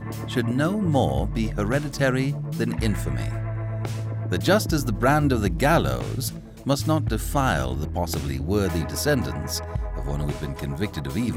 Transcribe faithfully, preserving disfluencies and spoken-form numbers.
should no more be hereditary than infamy. That just as the brand of the gallows must not defile the possibly worthy descendants of one who had been convicted of evil,